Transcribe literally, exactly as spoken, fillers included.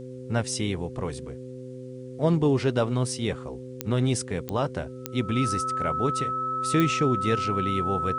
на все его просьбы. Он бы уже давно съехал, но низкая плата и близость к работе все еще удерживали его в этой